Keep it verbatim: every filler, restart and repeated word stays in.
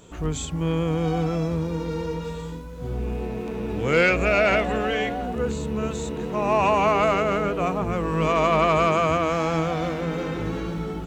Christmas, with every Christmas card I write,